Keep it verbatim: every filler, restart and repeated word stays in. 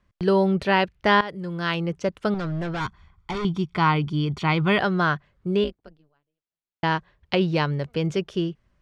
ꯂꯣꯡ ꯗ꯭ꯔꯥꯏꯕꯇ ꯅꯨꯡꯉꯥꯏꯅ ꯆꯠꯄ ꯉꯝꯅꯕ ꯑꯩꯒꯤ ꯀꯥꯔꯒꯤ ꯗ꯭ꯔꯥꯏꯚꯔ ꯑꯃ ꯅꯦꯛꯄꯒꯤ ꯋꯥꯔꯦꯞ ꯑꯗꯨꯗ ꯑꯩ ꯌꯥꯝꯅ ꯄꯦꯟꯖꯈꯤ꯫